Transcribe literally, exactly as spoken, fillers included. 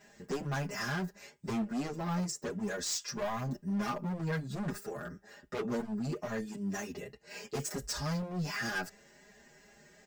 that they might have, they realize that we are strong not when we are uniform, but when we are united. It's the time we have